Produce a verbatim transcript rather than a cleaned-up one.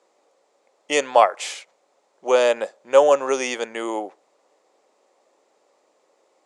in March when no one really even knew